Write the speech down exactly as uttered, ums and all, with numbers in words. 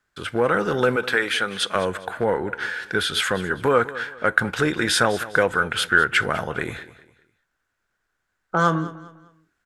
What are the limitations of, quote, this is from your book, a completely self-governed spirituality? Um,